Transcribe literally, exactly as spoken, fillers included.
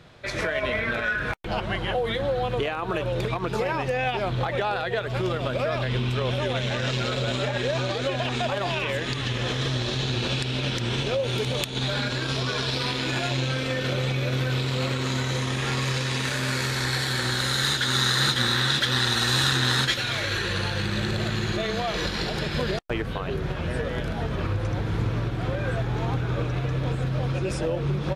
It's training tonight. Oh, you were one of yeah, I'm gonna, I'm gonna claim yeah. it. Yeah. I got, I got a cooler in my truck. I can throw a few in there. I don't care. Oh, you're fine. Is this open?